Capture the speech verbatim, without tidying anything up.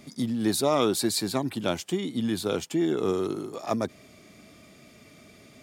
il les a, ces, ces armes qu'il a achetées, il les a achetées euh, à ma